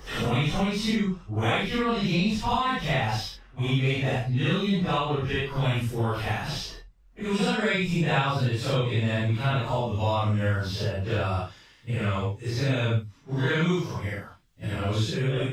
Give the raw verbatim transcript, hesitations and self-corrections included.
twenty twenty-two, right here on the Gains Podcast, we made that million dollar Bitcoin forecast. It was under eighteen thousand a token, and we kind of called the bottom there and said, uh, you know, it's gonna, we're gonna move from here. You know, it was, it,